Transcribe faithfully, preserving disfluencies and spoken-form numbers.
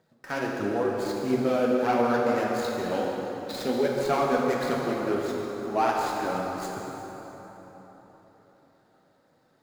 kind of dwarf schema, power, and skill. So when Saga picks up like those last guns,